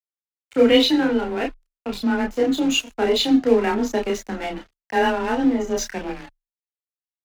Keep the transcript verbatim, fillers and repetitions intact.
Floreixen en la web, els magatzems us ofereixen programes d'aquesta mena, cada vegada més descarregats.